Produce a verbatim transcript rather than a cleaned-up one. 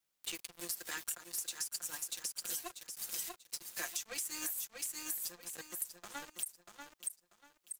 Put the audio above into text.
You can use the back side of the chest, the side of the chest, the side of the chest. You've got choices, choices, choices, choices.